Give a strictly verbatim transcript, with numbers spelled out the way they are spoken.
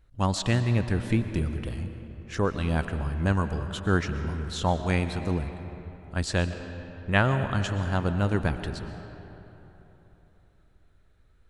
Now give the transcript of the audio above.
While standing at their feet the other day, shortly after my memorable excursion among the salt waves of the lake, I said, "Now I shall have another baptism."